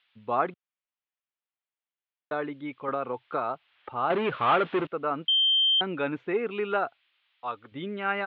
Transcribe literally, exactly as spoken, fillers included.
ಬಾಡ್ಗಿ ಕೊಡ ರೊಕ್ಕ ಭಾರಿ ಹಾಳತಿರ್ತದ ಅಂತ ನಂಗನಸೇ ಇರ್ಲಿಲ್ಲ. ಅಗ್ದಿ ನ್ಯಾಯ.